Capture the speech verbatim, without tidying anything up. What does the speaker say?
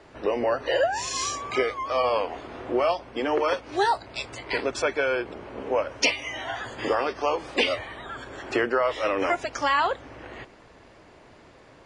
A little more. Okay. Oh, well, you know what? Well, it, it looks like a, what? Garlic clove? No. Teardrop? I don't know. Perfect cloud?